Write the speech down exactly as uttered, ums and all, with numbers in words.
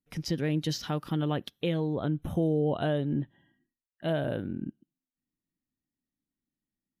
considering just how kind of like ill and poor and um